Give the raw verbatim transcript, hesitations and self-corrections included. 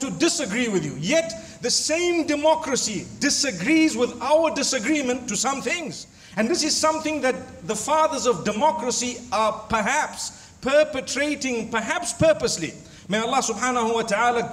to disagree with you. Yet the same democracy disagrees with our disagreement to some things. And this is something that the fathers of democracy are perhaps perpetrating, perhaps purposely. May Allah subhanahu wa ta'ala